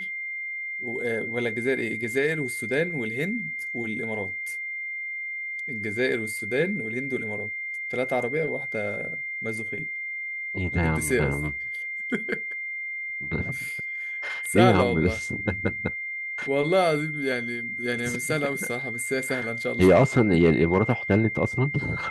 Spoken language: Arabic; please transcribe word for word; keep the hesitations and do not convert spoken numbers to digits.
و- آه، ولا الجزائر ايه؟ الجزائر والسودان والهند والامارات. الجزائر والسودان والهند والامارات. ثلاثة عربية وواحدة مازوخية. ايه ده يا عم هندوسية قصدي. ده؟ ده- ليه يا سهلة عم والله. بس؟ والله العظيم يعني يعني مش سهلة أوي الصراحة، بس هي سهلة إن شاء هي الله. اصلا هي الامارات احتلت اصلا؟